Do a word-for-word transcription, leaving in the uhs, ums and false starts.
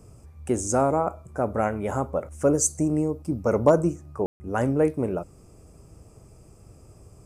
कि ज़ारा का ब्रांड यहाँ पर फ़लस्तीनियों की बर्बादी को लाइमलाइट में ला